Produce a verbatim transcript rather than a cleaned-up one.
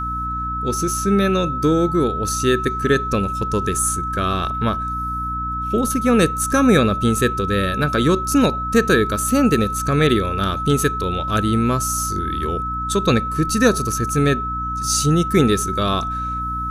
おすすめの道具を教えてくれとのことですが、まあ宝石をね掴むようなピンセットで、なんかよっつの手というか線でね掴めるようなピンセットもありますよ。ちょっとね口ではちょっと説明しにくいんですが、